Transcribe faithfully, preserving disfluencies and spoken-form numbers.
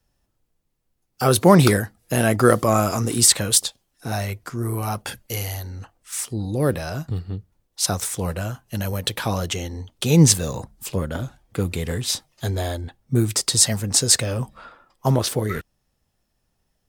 I was born here, and I grew up uh, on the East Coast. I grew up in Florida, mm-hmm. South Florida, and I went to college in Gainesville, Florida, go Gators, and then moved to San Francisco almost four years.